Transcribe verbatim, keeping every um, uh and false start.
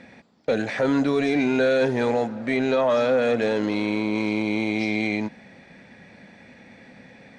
الحمد لله رب العالمين.